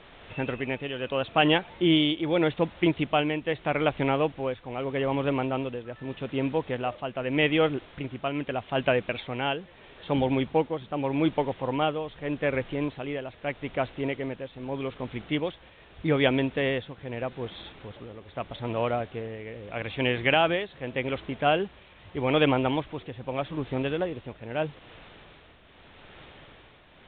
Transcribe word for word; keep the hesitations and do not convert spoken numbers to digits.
centro penitenciario de toda España y, y bueno, esto principalmente está relacionado pues con algo que llevamos demandando desde hace mucho tiempo, que es la falta de medios, principalmente la falta de personal. Somos muy pocos, estamos muy poco formados, gente recién salida de las prácticas tiene que meterse en módulos conflictivos y obviamente eso genera pues, pues lo que está pasando ahora, que agresiones graves, gente en el hospital y bueno, demandamos pues que se ponga solución desde la Dirección General.